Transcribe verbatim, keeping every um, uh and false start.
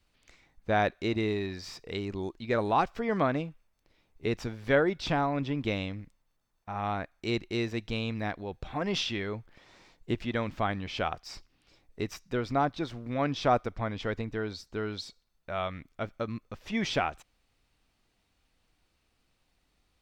that it is a you get a lot for your money. It's a very challenging game. Uh, it is a game that will punish you if you don't find your shots. It's there's not just one shot to punish you. I think there's there's um, a, a, a few shots.